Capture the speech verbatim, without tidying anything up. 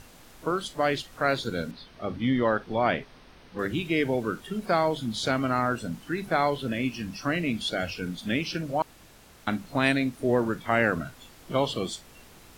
first vice president of New York Life, where he gave over two thousand seminars and three thousand agent training sessions nationwide on planning for retirement. He also